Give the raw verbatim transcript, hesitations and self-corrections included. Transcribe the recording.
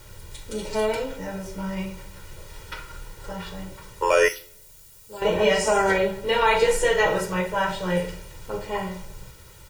Okay, that was my flashlight. Light. Light. Yeah, sorry. No, I just said that was my flashlight. Okay.